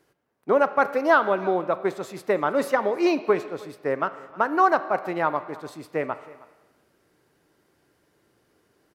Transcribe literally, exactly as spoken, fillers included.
Non apparteniamo al mondo, a questo sistema, noi siamo in questo sistema, ma non apparteniamo a questo sistema.